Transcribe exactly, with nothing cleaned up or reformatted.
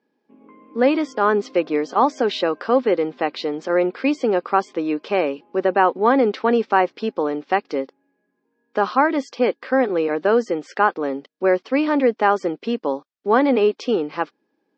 Latest O N S figures also show COVID infections are increasing across the U K, with about one in twenty-five people infected. The hardest hit currently are those in Scotland, where three hundred thousand people, one in eighteen, have